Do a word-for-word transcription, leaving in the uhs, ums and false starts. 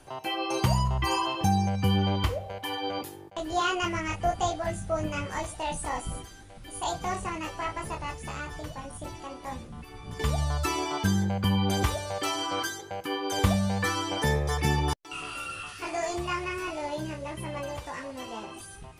Lagyan ng mga two tablespoon ng oyster sauce. Isa ito sa nagpapasarap sa ating pancit canton. Haluin lang ng haluin hanggang sa maluto ang noodles.